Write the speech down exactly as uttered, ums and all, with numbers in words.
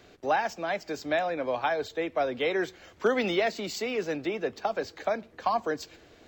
Last night's dismantling of Ohio State by the Gators, proving the S E C is indeed the toughest con- conference